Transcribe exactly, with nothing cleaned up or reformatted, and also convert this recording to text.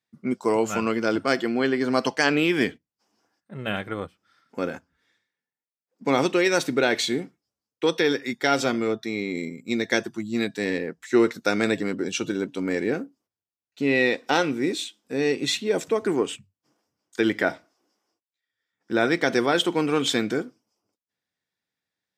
μικρόφωνο ναι. και τα λοιπά και μου έλεγες μα το κάνει ήδη. Ναι, ακριβώς. Ωραία. Λοιπόν, αυτό το είδα στην πράξη. Τότε εικάζαμε ότι είναι κάτι που γίνεται πιο εκτεταμένα και με περισσότερη λεπτομέρεια και αν δεις ε, ισχύει αυτό ακριβώς τελικά. Δηλαδή κατεβάζεις το Control Center